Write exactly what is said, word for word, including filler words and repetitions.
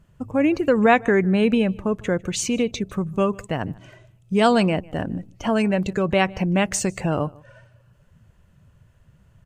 According to the record, Maybe and Popejoy proceeded to provoke them, yelling at them, telling them to go back to Mexico.